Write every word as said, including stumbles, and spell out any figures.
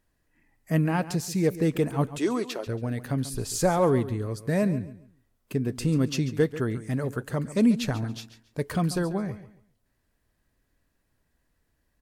and not to see if they can outdo each other when it comes to salary deals. Then can the team achieve victory and overcome any challenge that comes their way.